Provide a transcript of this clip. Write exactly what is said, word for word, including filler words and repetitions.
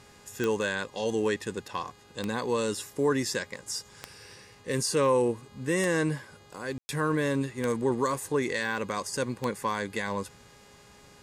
fill that all the way to the top, and that was forty seconds. And so then I determined, you know, we're roughly at about seven point five gallons